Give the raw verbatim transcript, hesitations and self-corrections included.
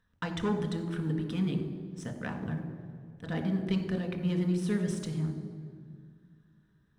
"I told the Duke from the beginning," said Rattler, "that I didn't think that I could be of any service to him."